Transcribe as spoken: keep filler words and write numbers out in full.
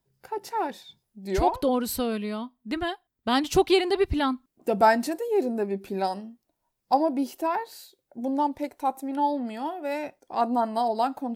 kaçar diyor. Çok doğru söylüyor, değil mi? Bence çok yerinde bir plan. Ya bence de yerinde bir plan. Ama Bihter bundan pek tatmin olmuyor ve Adnan'la olan